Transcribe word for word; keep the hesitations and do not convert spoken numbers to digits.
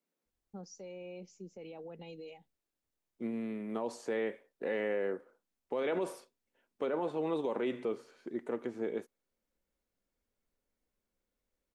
No sé si sería buena idea. Mm, no sé. Eh, podríamos, podríamos unos gorritos. Y creo que se-